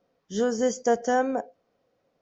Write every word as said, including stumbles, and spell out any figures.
José Statham